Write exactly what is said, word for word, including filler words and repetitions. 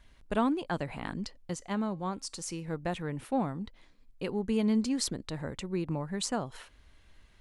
But on the other hand, as Emma wants to see her better informed, it will be an inducement to her to read more herself.